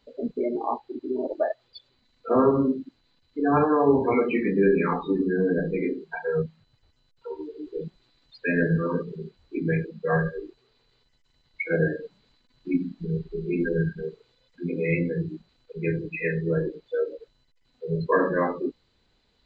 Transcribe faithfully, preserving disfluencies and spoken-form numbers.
I think be in the off season a little bit. Um, you know, I don't know how much you can do in the off season, and I think it's kind of um, you can stay in the room and keep making starts and try to keep you know, the team in the, in the game and, and give them a chance to play. So, um, as far as the off season,